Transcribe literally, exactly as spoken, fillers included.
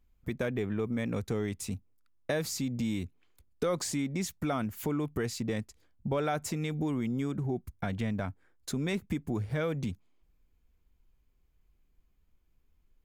Capital Development Authority (F C D A) tok say dis plan follow President Bola Tinubu renewed hope agenda to make pipo healthy